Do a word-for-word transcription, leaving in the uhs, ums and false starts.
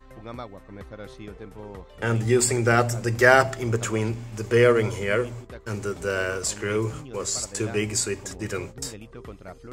And using that, the gap in between the bearing here and the, the screw was too big, so it didn't